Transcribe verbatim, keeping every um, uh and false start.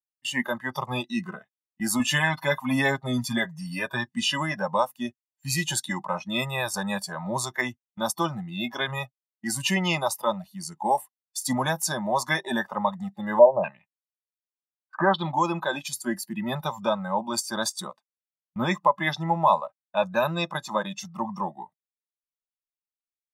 компьютерные игры. Изучают, как влияют на интеллект диеты, пищевые добавки, физические упражнения, занятия музыкой, настольными играми, изучение иностранных языков, стимуляция мозга электромагнитными волнами. С каждым годом количество экспериментов в данной области растет, но их по-прежнему мало, а данные противоречат друг другу.